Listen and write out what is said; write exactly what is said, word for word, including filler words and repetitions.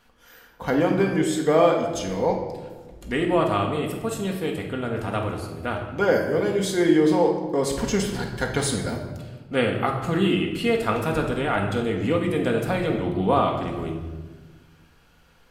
관련된 뉴스가 있죠. 네이버와 다음이 스포츠 뉴스의 댓글란을 닫아버렸습니다. 네, 연예 뉴스에 이어서 어, 스포츠 뉴스 닫혔습니다. 네, 악플이 피해 당사자들의 안전에 위협이 된다는 사회적 요구와 그리고